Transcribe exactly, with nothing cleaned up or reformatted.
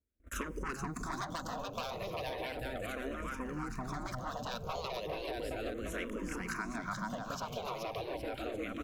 เขาควรเขาเขาเขาเขาเขาได้ไม่ได้แต่ว่าเขาเขาเขาไม่ควรจะต้องเลยที่จะระเบิดใส่ผมทุกครั้งอะครับไม่ใช่ที่เราไม่ใช่ที่เรา